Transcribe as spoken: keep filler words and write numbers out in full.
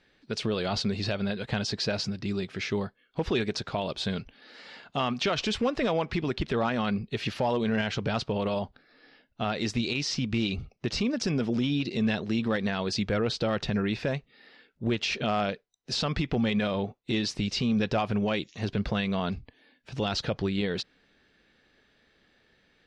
That's really awesome that he's having that kind of success in the D-League for sure. Hopefully he'll get a call up soon. Um, Josh, just one thing I want people to keep their eye on if you follow international basketball at all uh, is the A C B. The team that's in the lead in that league right now is Iberostar Tenerife, which uh, some people may know is the team that Davin White has been playing on for the last couple of years.